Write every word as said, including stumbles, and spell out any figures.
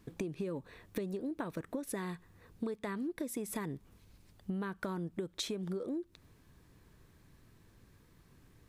tìm hiểu về những bảo vật quốc gia, mười tám cây di sản mà còn được chiêm ngưỡng